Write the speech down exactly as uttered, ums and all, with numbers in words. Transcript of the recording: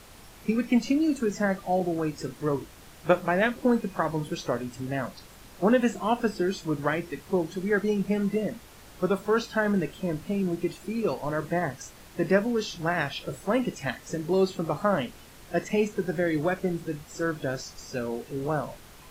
He would continue to attack all the way to Brody, but by that point the problems were starting to mount. One of his officers would write that, quote, "We are being hemmed in. For the first time in the campaign we could feel on our backs the devilish lash of flank attacks and blows from behind, a taste of the very weapons that had served us so well."